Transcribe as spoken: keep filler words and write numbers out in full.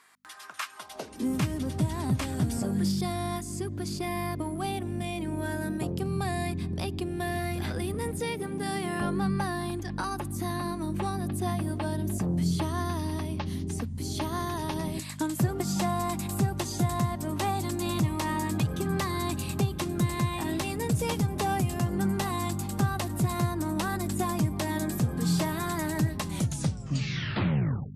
Super shy, super shy, but wait a minute while I make you mine, make you mine. 떨리는 지금도 you're on my mind all the time. I wanna tell you, but I'm super shy, super shy. I'm super shy, super shy, but wait a minute while I make you mine, make you mine. 떨리는 지금도 you're on my mind all the time. I wanna tell you, but I'm super shy.